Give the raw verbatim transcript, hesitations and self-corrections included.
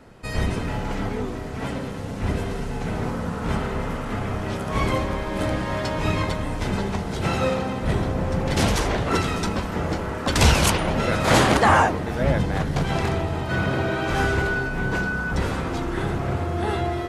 Di ba yan, man?